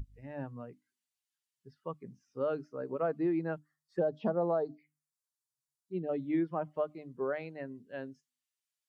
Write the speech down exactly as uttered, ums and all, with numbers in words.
damn, like, this fucking sucks. Like, what do I do? You know, should I try to, like, you know, use my fucking brain and, and